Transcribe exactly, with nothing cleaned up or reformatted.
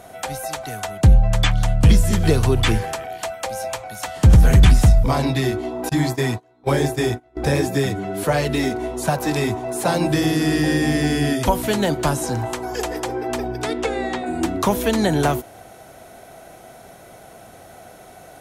Busy the whole day. Busy the whole day. Busy, busy. Very busy. Monday, Tuesday, Wednesday, Thursday, Friday, Saturday, Sunday. Coughing and passing. Coughing and laughing.